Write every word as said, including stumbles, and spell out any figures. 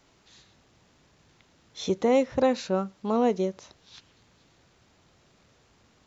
считаю хорошо молодец